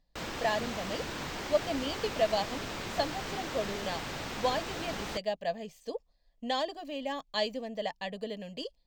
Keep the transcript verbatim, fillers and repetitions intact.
ప్రారంభమై ఒక నీటి ప్రవాహం సంవత్సరం పొడవునా వాయువ్య దిశగా ప్రవహిస్తూ నాలుగు వేల ఐదు వందల అడుగుల నుండి